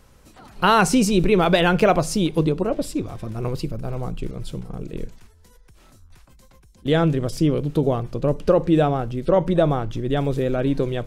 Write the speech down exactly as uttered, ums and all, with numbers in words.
Ah, sì, sì, prima, bene, anche la passiva. Oddio, pure la passiva fa danno, sì, fa danno magico, insomma. Lì. Liandri, passivo, tutto quanto. Troppi, troppi damaggi, troppi damaggi. Vediamo se la Rito mi ha